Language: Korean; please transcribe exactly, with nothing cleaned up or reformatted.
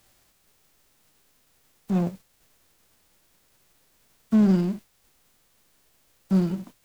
어, 음, 음.